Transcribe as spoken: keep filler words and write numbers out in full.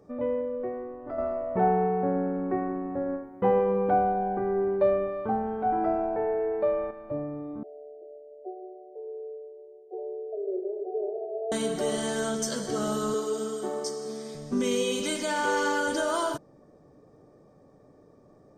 Made it out of